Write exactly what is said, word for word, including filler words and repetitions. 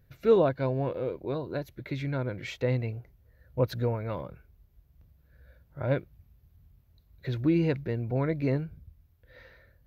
I feel like I want, uh, well, that's because you're not understanding what's going on, right? Because we have been born again.